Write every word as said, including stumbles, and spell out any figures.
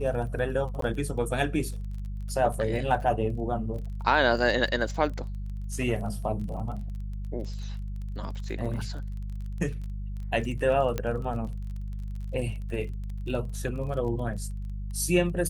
y arrastré el dedo por el piso, porque fue en el piso. O sea, fue en la calle jugando. Ah, en, en, en asfalto. Sí, en asfalto, ajá. Uf, no, pues sí, con razón. Aquí te va otra, hermano. Este, la opción número uno es: siempre